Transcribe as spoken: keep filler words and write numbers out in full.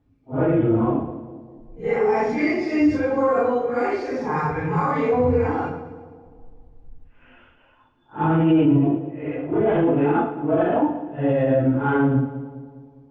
Why do you know? Yeah, I've been since before the whole crisis happened. How are you holding up? I mean, uh, we are holding up well, um, and